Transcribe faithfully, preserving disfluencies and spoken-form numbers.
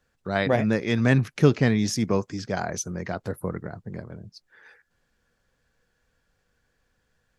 right? right. And the, in Men Kill Kennedy, you see both these guys, and they got their photographic evidence.